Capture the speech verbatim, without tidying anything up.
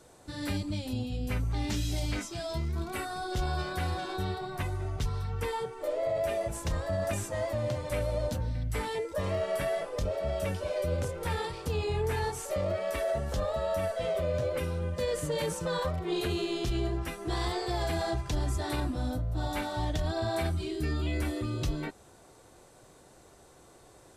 My name and there's your heart that beats the same. And when we kiss, I hear a symphony. This is for real, my love, 'cause I'm a part of you.